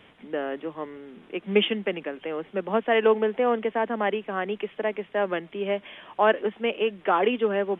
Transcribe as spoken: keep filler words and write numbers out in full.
जो हम एक मिशन पे निकलते हैं, उसमें बहुत सारे लोग मिलते हैं, उनके साथ हमारी कहानी किस तरह किस तरह बनती है, और उसमें एक गाड़ी जो है वो